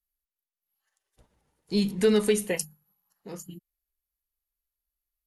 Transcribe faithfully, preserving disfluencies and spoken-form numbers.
¿Y tú no fuiste? ¿O sí?